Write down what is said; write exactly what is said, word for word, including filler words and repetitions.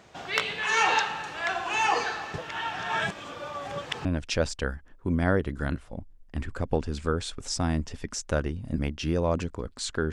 of Chester, who married a Grenfell, and who coupled his verse with scientific study and made geological excursions